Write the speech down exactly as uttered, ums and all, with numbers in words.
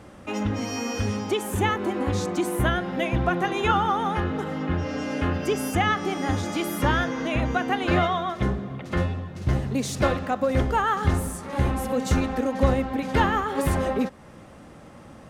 Десятый наш десантный батальон, десятый наш десантный батальон. Лишь только боеуказ, звучит другой приказ, и